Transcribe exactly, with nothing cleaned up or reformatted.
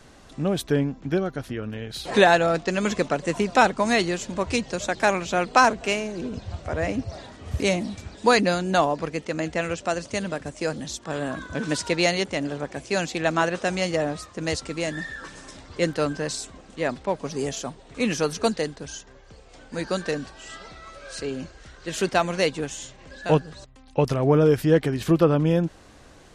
no estén de vacaciones. Claro, tenemos que participar con ellos un poquito, sacarlos al parque y para ahí. Bien. Bueno, no, porque también tienen, los padres tienen vacaciones. Para el mes que viene ya tienen las vacaciones y la madre también ya este mes que viene. Y entonces, ya pocos días son. Y nosotros contentos, muy contentos. Sí, disfrutamos de ellos, ¿sabes? Ot- otra abuela decía que disfruta también